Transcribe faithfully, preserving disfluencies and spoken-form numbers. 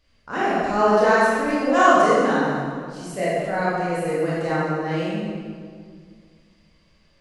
"I apologized pretty well, didn't I?" she said proudly as they went down the lane.